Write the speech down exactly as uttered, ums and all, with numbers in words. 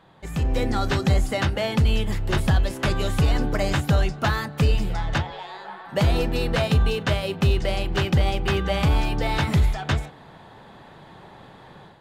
No dudes en venir, tú sabes que yo siempre estoy pa' ti. Baby, baby, baby, baby, baby, baby.